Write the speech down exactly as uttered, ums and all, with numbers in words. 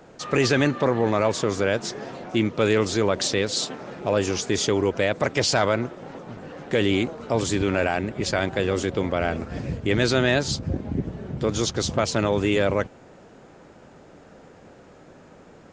Precisament per vulnerar els seus drets i impedir-los l'accés a la justícia europea, perquè saben que allí els hi donaran i saben que allà els hi tombaran. I a més a més, tots els que es passen el dia